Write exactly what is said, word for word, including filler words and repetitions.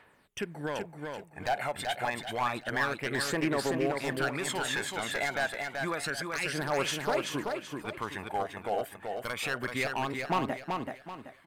to grow. To grow. And that helps explain why America is sending over more anti-missile systems and that U S S Eisenhower strike group to the Persian Gulf that I shared with you on Monday.